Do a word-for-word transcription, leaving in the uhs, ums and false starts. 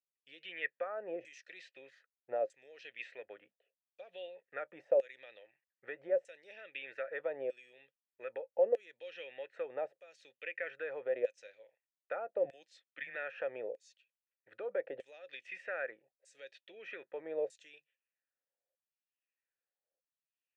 Jedine Pán Ježiš Kristus nás môže vyslobodiť. Pavol napísal Rimanom: Veď ja sa nehanbím za evanjelium, lebo ono je Božou mocou na spásu pre každého veriaceho. Táto moc prináša milosť. V dobe, keď vládli cisári, svet túžil po milosti